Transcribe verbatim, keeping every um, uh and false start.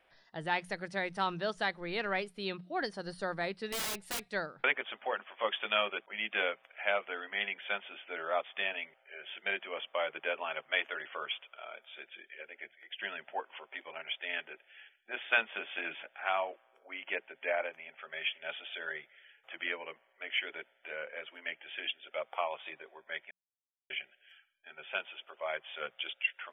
As Ag Secretary Tom Vilsack reiterates the importance of the survey to the ag sector. I think it's important for folks to know that we need to have the remaining census that are outstanding uh, submitted to us by the deadline of May thirty-first. Uh, it's, it's, I think it's extremely important for people to understand that this census is how we get the data and the information necessary to be able to make sure that uh, as we make decisions about policy that we're making a decision. And the census provides uh, just tr-